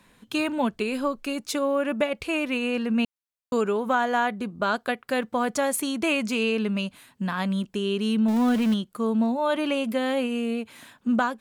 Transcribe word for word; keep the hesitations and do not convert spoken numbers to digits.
के मोटे होके चोर बैठे रेल में, चोरों वाला डिब्बा कटकर पहुंचा सीधे जेल में। नानी तेरी मोरनी को मोर ले गए, बाकी